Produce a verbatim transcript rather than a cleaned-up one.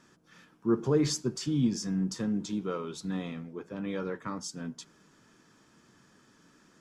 Replace the T's in Tim Tebow's name with any other consonant.